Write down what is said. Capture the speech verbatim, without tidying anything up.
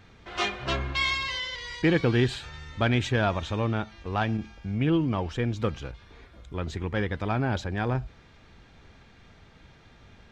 Pere Calders va néixer a Barcelona l'any mil nou-cents dotze. L'Enciclopèdia Catalana assenyala